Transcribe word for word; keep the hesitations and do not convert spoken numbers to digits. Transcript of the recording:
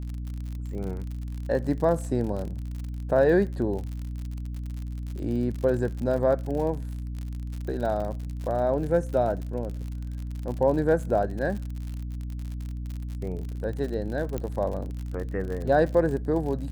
Sim. É tipo assim, mano. Tá eu e tu. E, por exemplo, nós vai pra uma, sei lá, pra universidade, pronto. Vamos pra universidade, né? Sim. Tá entendendo, né, o que eu tô falando? Tô entendendo. E aí, por exemplo, eu vou de